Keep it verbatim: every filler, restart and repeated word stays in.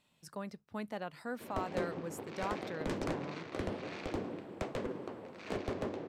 was going to point that out. Her father was the doctor of the town.